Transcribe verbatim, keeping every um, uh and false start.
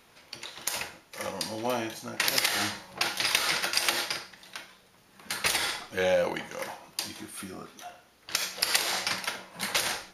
I don't know why it's not clicking. There we go. You can feel it.